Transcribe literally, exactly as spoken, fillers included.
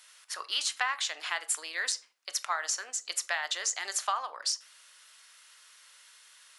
So each faction had its leaders, its partisans, its badges, and its followers.